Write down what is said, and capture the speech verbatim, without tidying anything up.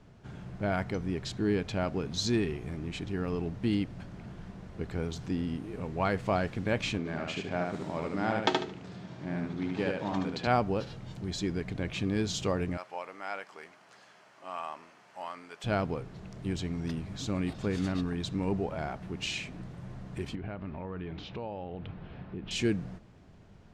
back of the Xperia Tablet Z, and you should hear a little beep because the uh, Wi-Fi connection now should happen automatically. And we get on the tablet, we see the connection is starting up automatically um, on the tablet using the Sony Play Memories mobile app, which if you haven't already installed, it should